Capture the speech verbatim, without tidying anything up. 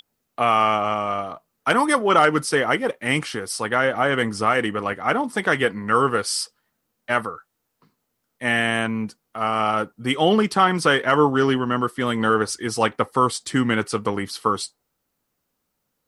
Uh, I don't get what I would say. I get anxious. Like I, I have anxiety, but like, I don't think I get nervous ever. And uh, the only times I ever really remember feeling nervous is like the first two minutes of the Leafs' first